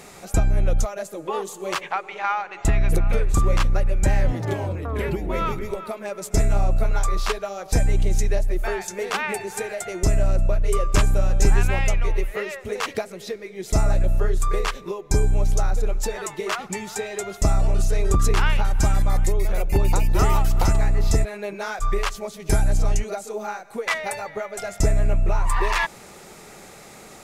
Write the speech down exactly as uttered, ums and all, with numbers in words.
I stop in the car, that's the worst way. I be high out the chickens, the first way. Like the Maverick doing the dirty way. We, we gon' come have a spin off, come knock this shit off. Check, they can't see that's they first mate. Niggas say that they with us, but they against us. They just wanna come get their first plate. Got some shit make you slide like the first bitch. Little bro gon' slide, sit up to the gate. Knew you said it was five on the same with tape. High five my bros, and the boys are great. I got this shit in the knot, bitch. Once you drop that song, you got so hot quick. I got brothers that spinning the block, bitch.